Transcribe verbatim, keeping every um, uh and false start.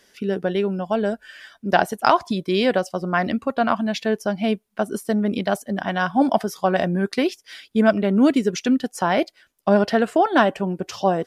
viele Überlegungen eine Rolle. Und da ist jetzt auch die Idee, das war so mein Input dann auch an der Stelle, zu sagen, hey, was ist denn, wenn ihr das in einer Homeoffice-Rolle ermöglicht, jemandem, der nur diese bestimmte Zeit eure Telefonleitungen betreut